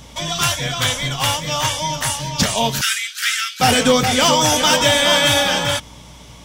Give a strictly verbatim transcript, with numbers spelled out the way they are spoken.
اومده ببین آقا اون که آخرین پیامبر دنیا اومده.